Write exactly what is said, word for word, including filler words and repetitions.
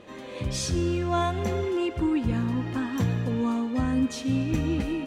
希望你不要把我忘记，